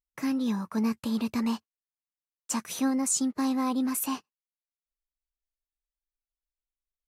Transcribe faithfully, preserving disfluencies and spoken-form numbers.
管理を行っているため、着氷の心配はありません。